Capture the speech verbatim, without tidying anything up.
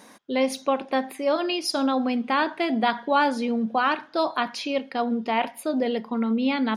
Le esportazioni sono aumentate da quasi un quarto a circa un terzo dell'economia nazionale.